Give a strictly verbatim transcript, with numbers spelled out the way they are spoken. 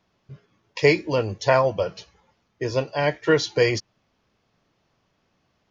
Caitlin Talbot is an actress based